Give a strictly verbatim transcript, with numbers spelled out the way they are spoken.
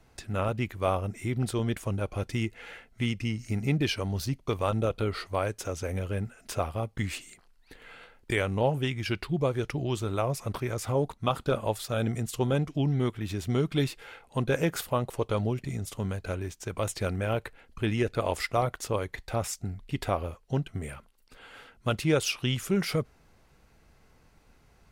Nadig waren ebenso mit von der Partie wie die in indischer Musik bewanderte Schweizer Sängerin Zara Büchi. Der norwegische Tuba-Virtuose Lars Andreas Haug machte auf seinem Instrument Unmögliches möglich und der Ex-Frankfurter Multiinstrumentalist Sebastian Merck brillierte auf Schlagzeug, Tasten, Gitarre und mehr. Matthias Schriefel schöpfte